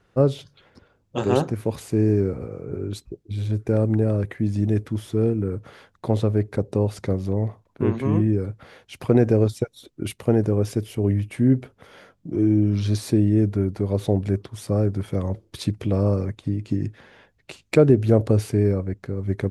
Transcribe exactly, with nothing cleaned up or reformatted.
âge. Euh, Uhum. J'étais forcé, euh, j'étais j'étais amené à cuisiner tout seul euh, quand j'avais quatorze quinze ans. Et Mhm. puis, euh, je prenais des recettes, je prenais des recettes sur YouTube. Euh, j'essayais de, de rassembler tout ça et de faire un petit plat qui, qui, qui allait bien passer avec, avec un